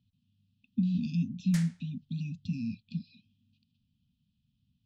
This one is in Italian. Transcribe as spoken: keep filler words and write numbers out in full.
in biblioteca.